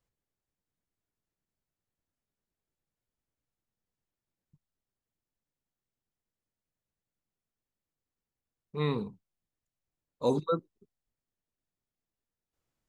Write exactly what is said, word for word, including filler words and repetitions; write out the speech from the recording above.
Hmm. Alınır.